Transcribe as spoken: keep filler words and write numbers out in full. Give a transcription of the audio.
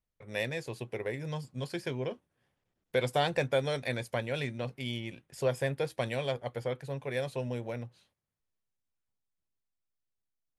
nenes o super babies, no, no estoy seguro, pero estaban cantando en, en español y, no, y su acento español, a, a pesar que son coreanos, son muy buenos.